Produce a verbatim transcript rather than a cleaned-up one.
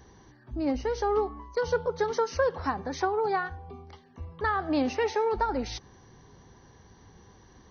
免税收入就是不征收税款的收入呀。那免税收入到底是